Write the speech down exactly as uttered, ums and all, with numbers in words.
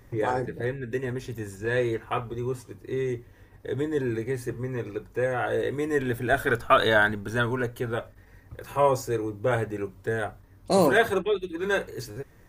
يعني معاك. تفهمنا الدنيا مشيت ازاي، الحرب دي وصلت ايه، مين اللي كسب، مين اللي بتاع، مين اللي في الاخر اتح... يعني زي ما بقول لك كده اتحاصر واتبهدل وبتاع. وفي اه الاخر برضه تقول لنا